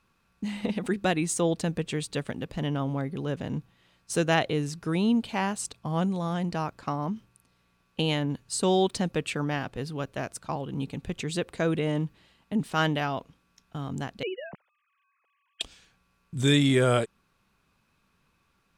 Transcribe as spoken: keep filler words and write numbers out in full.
Everybody's soil temperature is different depending on where you're living. So that is green cast online dot com, and soil temperature map is what that's called. And you can put your zip code in and find out um, that data. The uh,